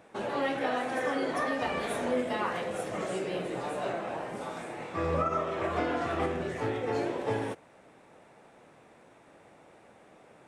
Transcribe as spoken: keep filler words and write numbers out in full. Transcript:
Oh my god, I just wanted to tell you about this new guy. It's totally amazing.